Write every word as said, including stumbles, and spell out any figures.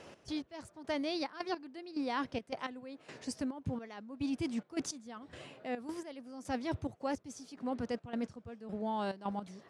Super spontané, il y a un virgule deux milliard qui a été alloué justement pour la mobilité du quotidien. Euh, vous, vous allez vous en servir pourquoi spécifiquement, peut-être pour la métropole de Rouen-Normandie?